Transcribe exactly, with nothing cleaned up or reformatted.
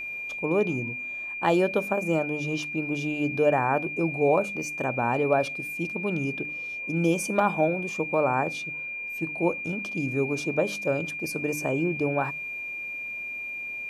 colorido. Aí eu tô fazendo uns respingos de dourado. Eu gosto desse trabalho, eu acho que fica bonito. E nesse marrom do chocolate ficou incrível. Eu gostei bastante, porque sobressaiu, deu um ar...